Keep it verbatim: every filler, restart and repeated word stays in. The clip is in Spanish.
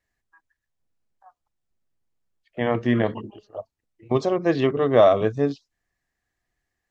que no tiene por qué ser así. Muchas veces yo creo que a veces